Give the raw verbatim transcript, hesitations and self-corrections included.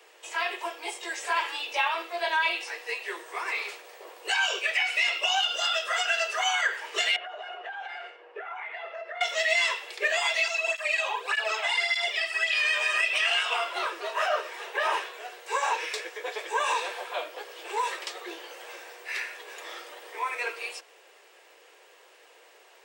It's time to put Mister Saki down for the night. I think you're right. No! You just can't pull up love and throw it in the drawer! Lydia! Let him know that! You're right up the girl, Lydia! You know I'm the only one for you! I love it! Yes, I am! I get it! You want to get a pizza?